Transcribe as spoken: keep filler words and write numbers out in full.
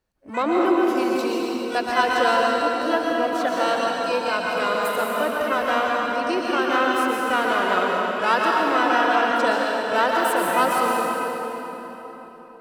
Mamluk Khilji तथा च तुग्लक् वंशः इत्येताभ्यां सम्बद्धानां विविधानां सुल्तानानां राजकुमाराणां च राजसभासु